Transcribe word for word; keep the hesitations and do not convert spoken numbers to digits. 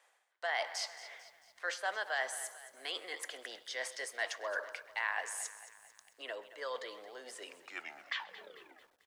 But for some of us, maintenance can be just as much work as, you know, building, losing. Getting